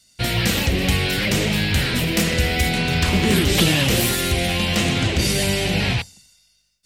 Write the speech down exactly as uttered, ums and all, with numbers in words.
Bootleg.